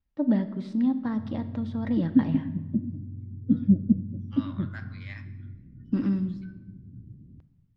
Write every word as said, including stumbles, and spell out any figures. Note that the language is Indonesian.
Itu bagusnya pagi atau sore ya Kak ya? Oh, menurut aku ya. Mm-mm.